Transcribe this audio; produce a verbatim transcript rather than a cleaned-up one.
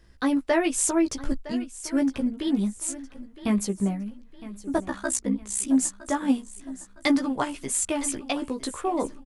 "I am very sorry to put you to inconvenience," answered Mary, "but the husband seems dying, and the wife is scarcely able to crawl."